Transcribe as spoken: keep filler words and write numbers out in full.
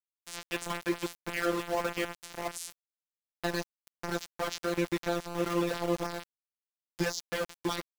It's like they just merely want to get across. And it's, and it's frustrating because literally I was like, this feels like